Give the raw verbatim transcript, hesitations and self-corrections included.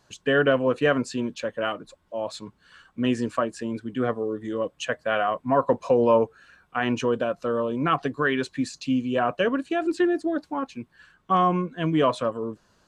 Daredevil. If you haven't seen it, check it out. It's awesome. Amazing fight scenes. We do have a review up. Check that out. Marco Polo. I enjoyed that thoroughly. Not the greatest piece of T V out there, but if you haven't seen it, it's worth watching. Um, and we also have a